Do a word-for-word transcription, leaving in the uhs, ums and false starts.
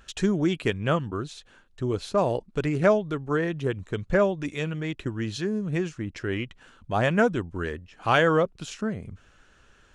too weak in numbers to assault, but he held the bridge and compelled the enemy to resume his retreat by another bridge higher up the stream.